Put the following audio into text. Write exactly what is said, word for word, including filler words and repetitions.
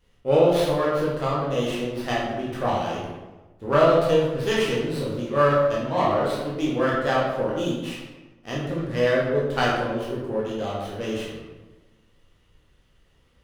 All sorts of combinations had to be tried. The relative positions of the Earth and Mars would be worked out for each and compared with Tycho's recorded observation.